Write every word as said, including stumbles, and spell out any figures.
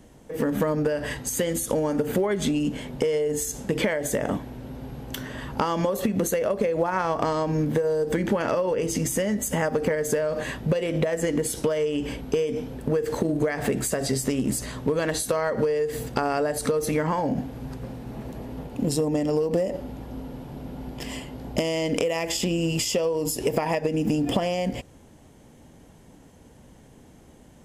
Different from the Sense on the four G is the carousel. Um, most people say, okay, wow, um, the three point oh A C Sense have a carousel, but it doesn't display it with cool graphics such as these. We're going to start with, uh, let's go to your home. Zoom in a little bit. And it actually shows if I have anything planned.